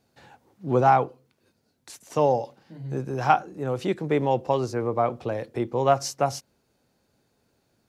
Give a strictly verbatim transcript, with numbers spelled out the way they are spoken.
without thought. Mm-hmm. You know, if you can be more positive about play, people, that's that's